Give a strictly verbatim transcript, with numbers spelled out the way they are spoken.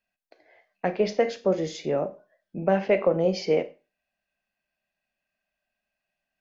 Aquesta exposició va fer conèixer